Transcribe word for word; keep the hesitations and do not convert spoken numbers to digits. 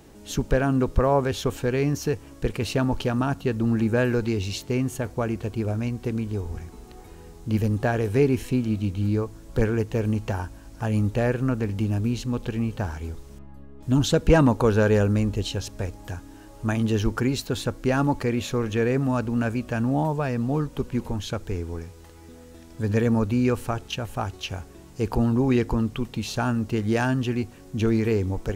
superando prove e sofferenze perché siamo chiamati ad un livello di esistenza qualitativamente migliore, diventare veri figli di Dio per l'eternità all'interno del dinamismo trinitario. Non sappiamo cosa realmente ci aspetta, ma in Gesù Cristo sappiamo che risorgeremo ad una vita nuova e molto più consapevole. Vedremo Dio faccia a faccia e con Lui e con tutti i santi e gli angeli gioiremo perché